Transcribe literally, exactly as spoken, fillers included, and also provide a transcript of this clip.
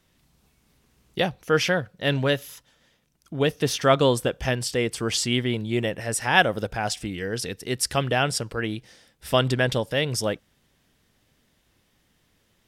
Yeah, for sure. And with with the struggles that Penn State's receiving unit has had over the past few years, it's it's come down to some pretty fundamental things like